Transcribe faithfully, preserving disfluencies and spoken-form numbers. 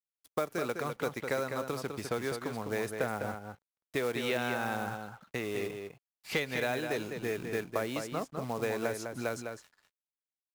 parte de lo que hemos platicado en otros episodios, como de esta teoría eh, general del, del, del país, ¿no? Como de las, las